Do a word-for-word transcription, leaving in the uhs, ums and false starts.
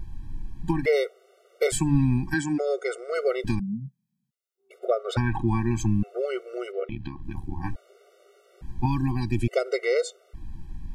Porque es un, es un modo que es muy bonito. Y cuando sabes jugarlo es un muy, muy bonito de jugar. Por lo gratificante que es